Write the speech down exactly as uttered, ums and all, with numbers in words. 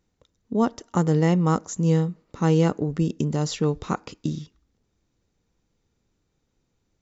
what are the landmarks near Paya Ubi Industrial Park E